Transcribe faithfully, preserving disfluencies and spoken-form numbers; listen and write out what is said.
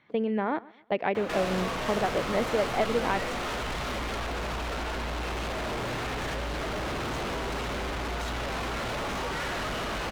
thing in that. Like, I don't own part of that business, so like everything I